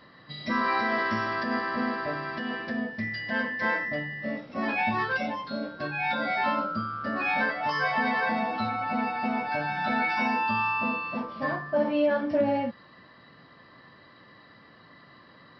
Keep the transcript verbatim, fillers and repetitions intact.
Sa pavillon tre